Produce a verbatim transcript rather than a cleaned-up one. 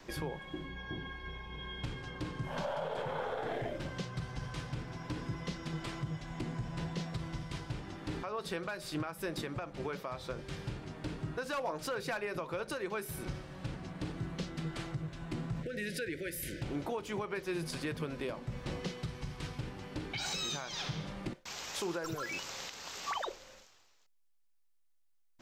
Så.他说前半洗马森，前半不会发生，但是要往这下列走，可是这里会死。问题是这里会死，你过去会被这只直接吞掉。你看，树在那里。